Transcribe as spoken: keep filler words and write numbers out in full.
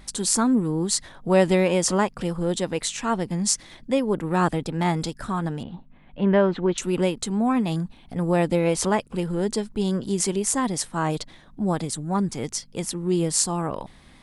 To some rules, where there is likelihood of extravagance, they would rather demand economy. In those which relate to mourning, and where there is likelihood of being easily satisfied, what is wanted is real sorrow.